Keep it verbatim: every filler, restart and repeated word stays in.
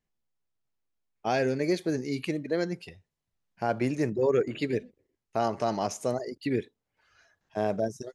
Hayır, öne geçmedin. İlkini bilemedin ki. Ha, bildin doğru, iki bir. Tamam tamam, Aslan'a iki bir. He, ben sana